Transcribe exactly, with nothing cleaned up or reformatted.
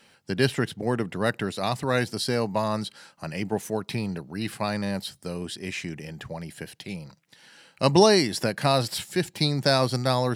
The district's board of directors authorized the sale of bonds on April fourteenth to refinance those issued in twenty fifteen. A blaze that caused fifteen thousand dollars